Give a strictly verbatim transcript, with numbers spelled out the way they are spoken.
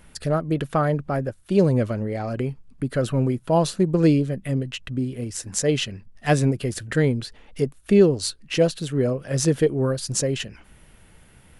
This cannot be defined by the feeling of unreality, because when we falsely believe an image to be a sensation, as in the case of dreams, it feels just as real as if it were a sensation.